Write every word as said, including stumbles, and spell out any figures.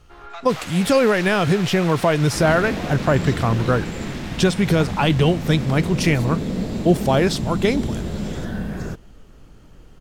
Look, you tell me right now, if him and Chandler were fighting this Saturday, I'd probably pick Conor McGregor. Just because I don't think Michael Chandler will fight a smart game plan.